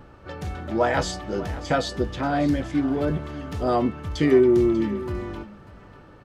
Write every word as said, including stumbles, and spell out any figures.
last the test the time, if you would, um, to